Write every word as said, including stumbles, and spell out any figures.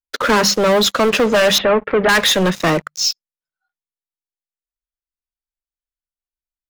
Krasnow's controversial production effects.